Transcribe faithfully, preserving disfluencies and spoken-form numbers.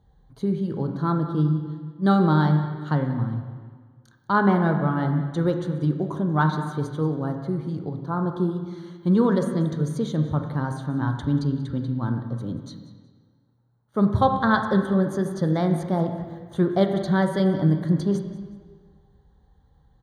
Tuhi o Tamaki, no mai, haere mai. I'm Anne O'Brien, Director of the Auckland Writers' Festival, Waituhi o Tamaki, and you're listening to a session podcast from our twenty twenty-one event. From pop art influences to landscape, through advertising and the contest